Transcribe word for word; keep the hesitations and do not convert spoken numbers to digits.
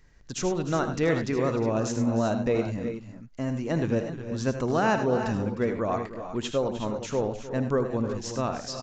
The troll did not dare to do otherwise than the lad bade him, and the end of it was that the lad rolled down a great rock, which fell upon the troll and broke one of his thighs.